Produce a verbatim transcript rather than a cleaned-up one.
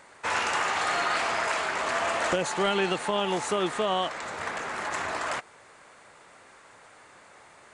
Best rally the final so far.